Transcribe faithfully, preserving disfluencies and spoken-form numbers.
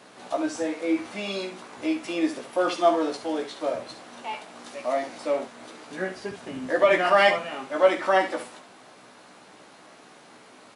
I'm going to say eighteen. eighteen is the first number that's fully exposed. Okay. All right, so you're at sixteen. Everybody crank. Everybody crank to